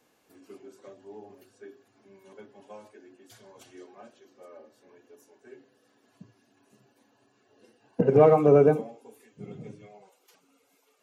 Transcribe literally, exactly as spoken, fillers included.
Le club de Strasbourg ne répondra qu'à des questions liées au match et pas à son état de santé. Предлагам да дадем